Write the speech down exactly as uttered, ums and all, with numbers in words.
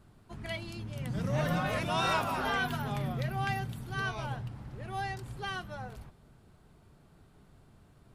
Україні! Героям слава! Героям слава! Героям слава!